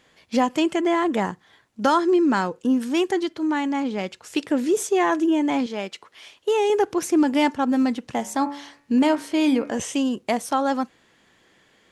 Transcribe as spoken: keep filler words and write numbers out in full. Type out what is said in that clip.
Já tem T D A H, dorme mal, inventa de tomar energético, fica viciado em energético e ainda por cima ganha problema de pressão, meu filho, assim, é só levantar